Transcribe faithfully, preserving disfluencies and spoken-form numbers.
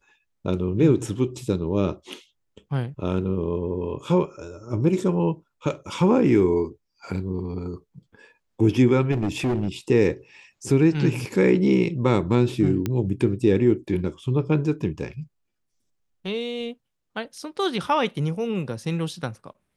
あの目をつぶってたのは、はい。あのハアメリカもハ、ハワイをあのごじゅうばんめの州にして、それと引きうん。換えに、まあ、満州はい。も認めてやるよっていう、なんかそんな感じだったみたいね。えー、あれ、その当時ハワイって日本が占領してたんですか？